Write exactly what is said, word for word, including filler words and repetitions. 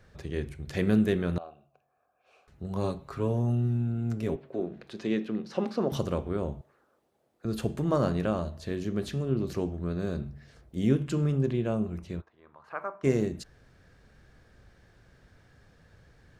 되게 좀 대면대면한 뭔가 그런 게 없고 되게 좀 서먹서먹하더라고요. 그래서 저뿐만 아니라 제 주변 친구들도 들어보면은 이웃 주민들이랑 그렇게 되게 막 살갑게